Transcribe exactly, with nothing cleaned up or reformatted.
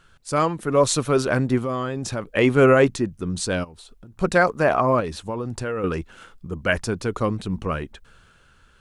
Some philosophers and divines have evirated themselves, and put out their eyes voluntarily, the better to contemplate.